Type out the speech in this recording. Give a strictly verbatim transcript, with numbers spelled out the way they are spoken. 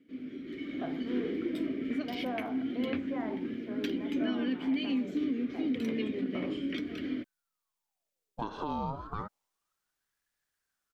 可是那个因为下雨，所以那个。那我来评那个有猪有猪的对不对？然后。